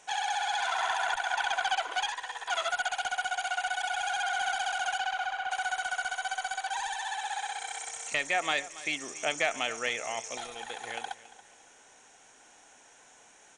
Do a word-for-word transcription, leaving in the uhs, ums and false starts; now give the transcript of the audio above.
Okay, I've got my feed, I've got my rate off a little bit here.